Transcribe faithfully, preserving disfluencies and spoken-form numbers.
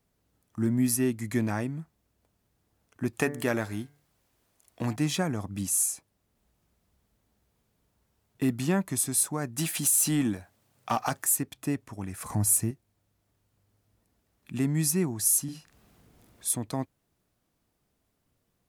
le musée Guggenheim, le Tate Gallery ont déjà leur bis. Et bien que ce soit difficile à accepter pour les Français, les musées aussi sont en